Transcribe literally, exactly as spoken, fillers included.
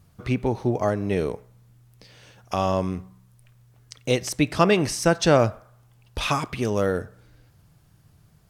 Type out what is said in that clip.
people who are new. Um, it's becoming such a popular